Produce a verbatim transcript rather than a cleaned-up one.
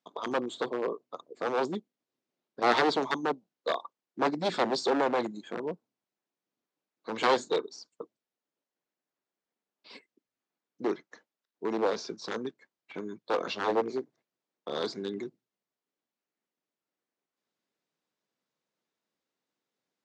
محمد مصطفى فاهم قصدي؟ يعني حاجة اسمه محمد مجدي فالناس تقول له مجدي فاهمة؟ فمش عايز ده بس دورك قولي بقى السادس عندك عشان عشان عايز انزل عايز ننجز